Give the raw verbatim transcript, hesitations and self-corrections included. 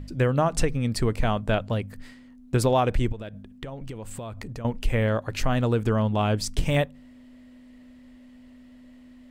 They're not taking into account that, like, there's a lot of people that don't give a fuck, don't care, are trying to live their own lives, can't